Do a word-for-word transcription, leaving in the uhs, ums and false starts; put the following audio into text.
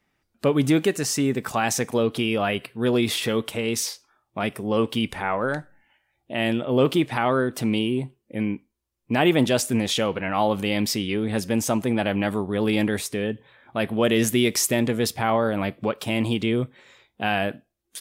But we do get to see the classic Loki, like, really showcase, like, Loki power. And Loki power, to me, in not even just in this show, but in all of the M C U, has been something that I've never really understood. Like, what is the extent of his power and, like, what can he do? Uh,